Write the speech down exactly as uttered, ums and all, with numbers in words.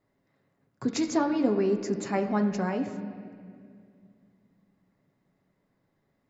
Could you tell me the way to Tai Hwan Drive?